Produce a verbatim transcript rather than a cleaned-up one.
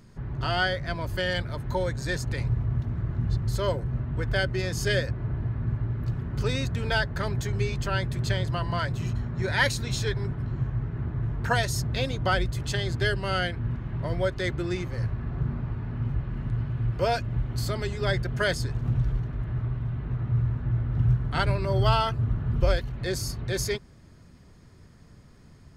I am a fan of coexisting. So, with that being said, please do not come to me trying to change my mind. You, you actually shouldn't press anybody to change their mind on what they believe in. But some of you like to press it. I don't know why, but it's it's in